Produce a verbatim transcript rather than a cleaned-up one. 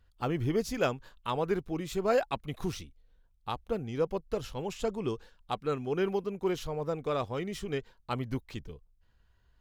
আমি ভেবেছিলাম আমাদের পরিষেবায় আপনি খুশি। আপনার নিরাপত্তার সমস্যাগুলো আপনার মনের মতো করে সমাধান করা হয়নি শুনে আমি দুঃখিত।